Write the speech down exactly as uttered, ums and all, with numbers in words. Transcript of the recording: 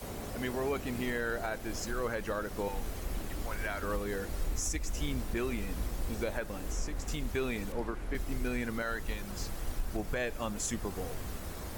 I mean, we're looking here at this Zero Hedge article you pointed out earlier. sixteen billion is the headline. sixteen billion, over fifty million Americans will bet on the Super Bowl.